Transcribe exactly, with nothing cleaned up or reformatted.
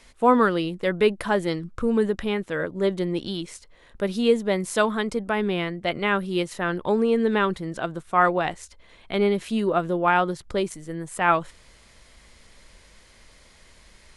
Formerly, their big cousin, Puma the panther, lived in the east, but he has been so hunted by man that now he is found only in the mountains of the far west, and in a few of the wildest places in the south.